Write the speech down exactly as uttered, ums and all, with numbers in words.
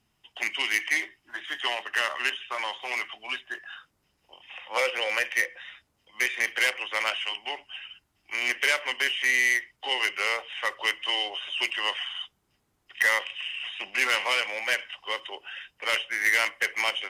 contusi, действително така липсата на основни футболисти в важни моменти беше неприятно за нашия отбор. Неприятно беше и ковида, това, което се случи в така сублимен вален момент, когато трябваше да изиграем пет мача